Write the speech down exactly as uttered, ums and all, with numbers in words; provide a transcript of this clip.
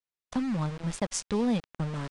Someone must have stolen it from us.